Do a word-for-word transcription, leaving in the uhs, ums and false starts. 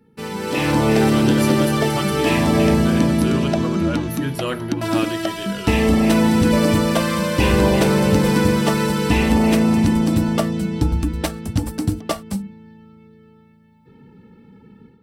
Meine S M S-Empfang bei Sören immer mit einem vielsagenden H D G D L.